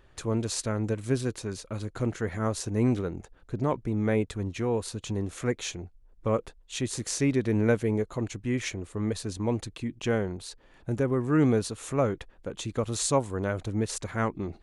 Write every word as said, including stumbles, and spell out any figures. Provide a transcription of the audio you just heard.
to understand that visitors at a country house in England could not be made to endure such an infliction, but she succeeded in levying a contribution from Missus Montacute Jones, and there were rumours afloat that she got a sovereign out of Mister Houghton,